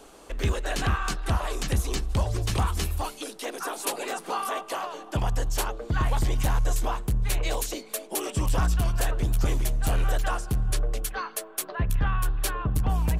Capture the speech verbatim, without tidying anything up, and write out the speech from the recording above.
Be with the knock, I this ain't boom, pop. Fuck E, cabbage, I'm smoking this pop. Take out, them at the top. Watch me got the spot. L C, who did you touch? That bean creamy, turn the dust.